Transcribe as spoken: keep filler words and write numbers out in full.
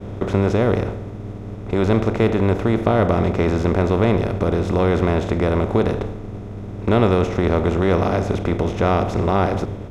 groups in this area. He was implicated in the three firebombing cases in Pennsylvania, but his lawyers managed to get him acquitted. None of those tree huggers realized there's people's jobs and lives